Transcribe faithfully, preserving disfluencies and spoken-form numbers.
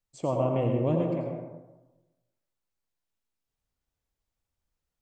funcionar melhor, né, cara?